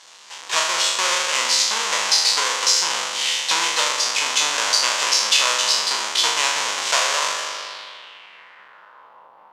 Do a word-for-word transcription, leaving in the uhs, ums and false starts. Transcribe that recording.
Pepper spray and ski masks were at the scene. Three adults and three juveniles now facing charges, including kidnapping and firearm.